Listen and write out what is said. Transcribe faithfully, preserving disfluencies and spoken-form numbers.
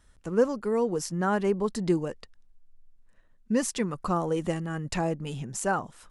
The little girl was not able to do it. Mister Macaulay then untied me himself.